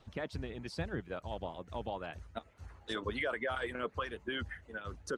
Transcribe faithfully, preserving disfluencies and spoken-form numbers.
catch in the in the center of that of all of all that. Yeah, well, you got a guy, you know, played at Duke, you know, took